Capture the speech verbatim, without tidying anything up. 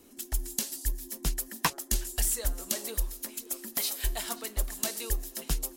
I see up my do. I have a nap of my do.